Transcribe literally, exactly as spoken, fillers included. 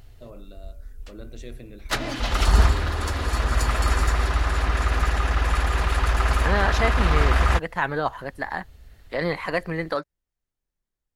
ولا ولا انت شايف ان الحاجة انا شايف ان في حاجات هعملها وحاجات لا، يعني الحاجات من اللي انت قلت